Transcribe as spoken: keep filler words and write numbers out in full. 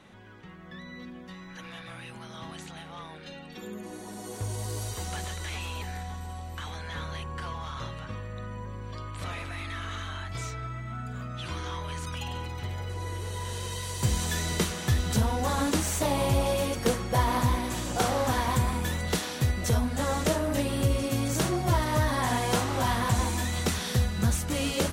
The memory will always live on, but the pain I will now let go of. Forever in our hearts, you will always be. Don't want to say goodbye, oh I don't know the reason why, oh I must be a